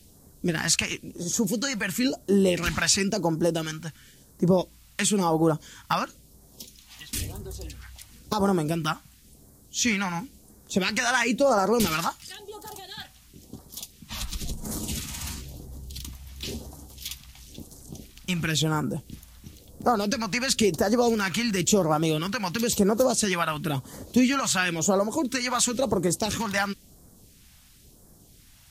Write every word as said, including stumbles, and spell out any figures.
Mira, es que su foto de perfil le representa completamente. Tipo, es una locura. A ver. Ah, bueno, me encanta. Sí, no, no. Se va a quedar ahí toda la ronda, ¿verdad? Cambio cargador. Impresionante. No, no te motives que te ha llevado una kill de chorro, amigo. No te motives que no te vas a llevar a otra. Tú y yo lo sabemos. O a lo mejor te llevas otra porque estás holdeando.